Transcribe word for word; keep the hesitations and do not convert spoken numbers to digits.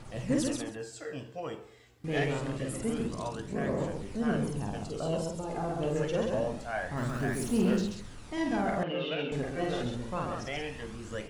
And his at a certain point, he actually didn't lose all the traction behind to us by our visitor, our speech, and our initial intervention process. The advantage of these like